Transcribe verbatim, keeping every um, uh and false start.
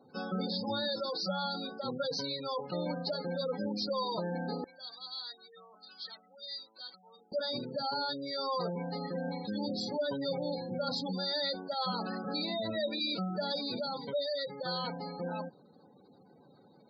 Mis suelos santafesinos puchan de orgullo. Ya cuenta con treinta años. Un sueño busca su meta. Tiene vista y gambeta.